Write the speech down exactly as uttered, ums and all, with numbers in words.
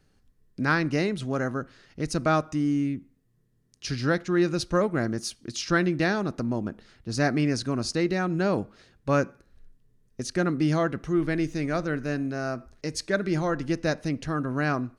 nine games, whatever. It's about the trajectory of this program. It's it's trending down at the moment. Does that mean it's going to stay down? No, but it's going to be hard to prove anything other than uh, it's going to be hard to get that thing turned around